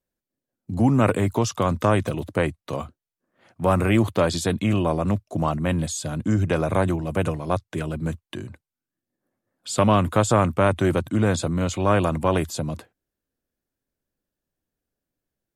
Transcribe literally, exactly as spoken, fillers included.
Gunnar ei koskaan taitellut peittoa, vaan riuhtaisi sen illalla nukkumaan mennessään yhdellä rajulla vedolla lattialle möttyyn. Samaan kasaan päätyivät yleensä myös Lailan valitsemat